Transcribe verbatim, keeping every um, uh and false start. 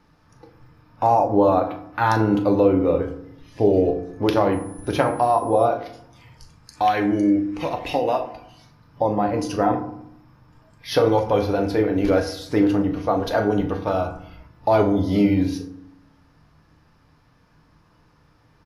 artwork and a logo for which I, the channel artwork, I will put a poll up on my Instagram showing off both of them too, and you guys see which one you prefer, whichever one you prefer, I will use